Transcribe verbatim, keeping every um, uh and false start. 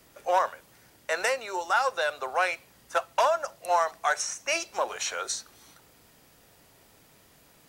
arm it. And then you allow them the right to unarm our state militias